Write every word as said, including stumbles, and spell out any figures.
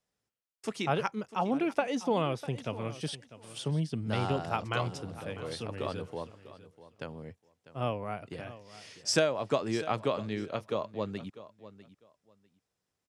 Fucking. I, fucking I wonder if that is the one I was thinking of. I was just for some reason made nah, up that I've mountain thing. For some I've got reason. another one. Don't worry. Oh right. Okay. Yeah. So I've got the. I've got a new. I've got one that you.